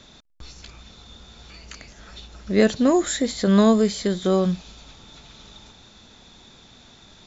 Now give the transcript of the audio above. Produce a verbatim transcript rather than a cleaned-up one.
вернувшийся новый сезон